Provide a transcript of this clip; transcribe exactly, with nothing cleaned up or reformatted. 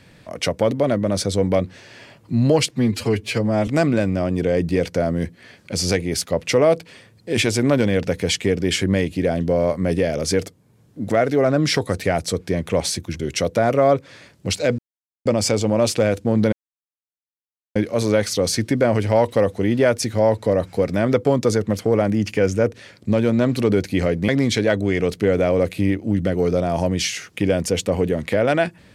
a csapatban ebben a szezonban. Most, minthogyha már nem lenne annyira egyértelmű ez az egész kapcsolat, és ez egy nagyon érdekes kérdés, hogy melyik irányba megy el. Azért Guardiola nem sokat játszott ilyen klasszikus csatárral. Most ebben a szezonban azt lehet mondani, hogy az az extra a Cityben, hogy ha akar, akkor így játszik, ha akar, akkor nem, de pont azért, mert Haaland így kezdett, nagyon nem tudod őt kihagyni. Meg nincs egy Agüerot például, aki úgy megoldaná a hamis kilencest, ahogyan kellene.